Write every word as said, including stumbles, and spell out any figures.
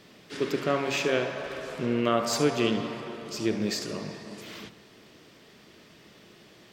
Spotykamy się na co dzień z jednej strony.